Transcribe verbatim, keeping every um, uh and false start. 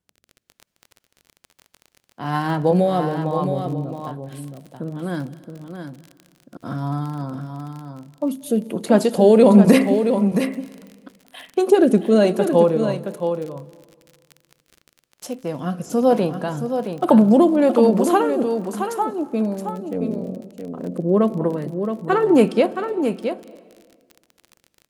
아 뭐뭐와 뭐뭐와 뭐뭐와 뭐뭐와 뭐뭐다. 그러면은 그러면은 아. 어 진짜 어떻게 하지? 더 어려운데. 더 어려운데. 힌트를 듣고 나니까 더 어려워. 나니까 더 어려워. 책 내용. 아, 소설이니까. 아, 소설이니까. 아까 뭐 물어보려도 뭐 사랑도 뭐 사랑 얘기는 사랑 얘기는 뭐라고 물어봐야 돼? 뭐라고 사랑 얘기야? 사랑 얘기야?